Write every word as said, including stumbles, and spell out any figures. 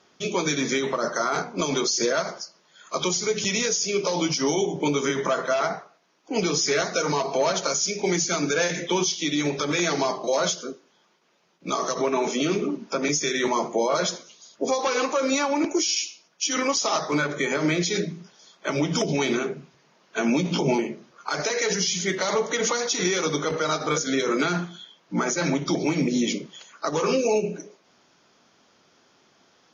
quando ele veio para cá, não deu certo. A torcida queria sim o tal do Diogo quando veio para cá, não deu certo, era uma aposta, assim como esse André, que todos queriam, também é uma aposta, não, acabou não vindo, também seria uma aposta. O Val Baiano, para mim, é o único tiro no saco, né? Porque realmente é muito ruim, né? É muito ruim. Até que é justificável porque ele foi artilheiro do Campeonato Brasileiro, né? Mas é muito ruim mesmo. Agora, não...